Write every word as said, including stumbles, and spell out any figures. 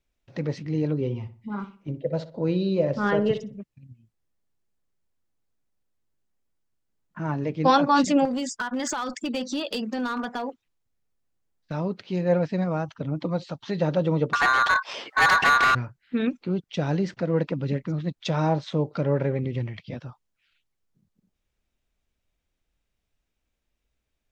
तो बेसिकली ये लोग यही हैं, हाँ। इनके पास कोई हाँ ऐसा ये तो है। नहीं। हाँ लेकिन कौन कौन अक्षय, सी मूवीज आपने साउथ की देखी है, एक दो नाम बताओ। साउथ की अगर वैसे मैं बात करूँ तो मैं सबसे ज्यादा जो मुझे पसंद था, हम्म। क्योंकि चालीस करोड़ के बजट में उसने चार सौ करोड़ रेवेन्यू जनरेट किया था।